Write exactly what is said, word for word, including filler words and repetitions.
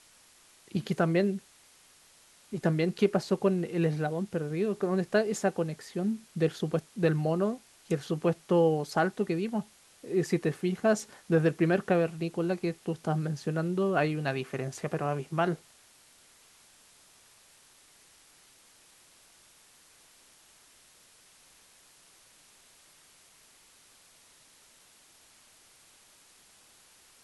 Y que también, y también qué pasó con el eslabón perdido, que ¿dónde está esa conexión del supuesto, del mono y el supuesto salto que vimos? Eh, si te fijas, desde el primer cavernícola que tú estás mencionando, hay una diferencia, pero abismal.